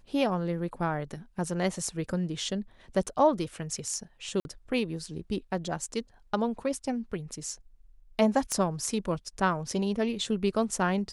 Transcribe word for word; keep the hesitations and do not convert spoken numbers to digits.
He only required, as a necessary condition, that all differences should previously be adjusted among Christian princes, and that some seaport towns in Italy should be consigned